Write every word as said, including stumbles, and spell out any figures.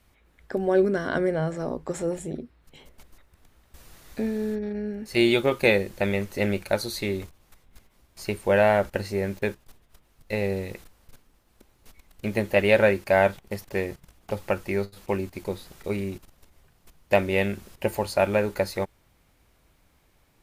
como alguna amenaza o cosas así. Mm, Sí, yo creo que también en mi caso, si, si fuera presidente, eh, intentaría erradicar este, los partidos políticos y también reforzar la educación